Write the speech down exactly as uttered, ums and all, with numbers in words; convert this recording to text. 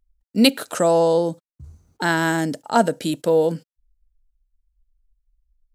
Nick Kroll, and other people.